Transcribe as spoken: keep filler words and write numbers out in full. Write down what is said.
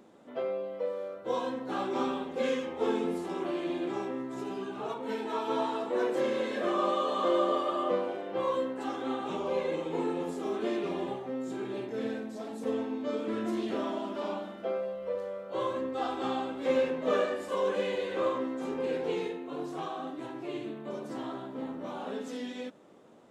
온땅아 기쁜 소리로 주 앞에 나가지라. 온땅아 기쁜 소리로 주님께 찬송 부르지어라. 온땅아 기쁜 소리로 주께 기뻐 찬양 기뻐 찬양 말지.